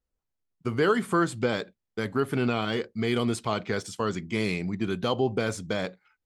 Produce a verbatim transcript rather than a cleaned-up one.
The very first bet that Griffin and I made on this podcast, as far as a game, we did a double best bet